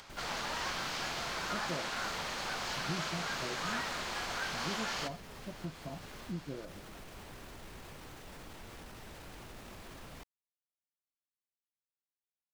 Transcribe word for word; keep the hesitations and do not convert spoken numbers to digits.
quatorze, deux cent treize, zéro trois, quatre cents, Uber.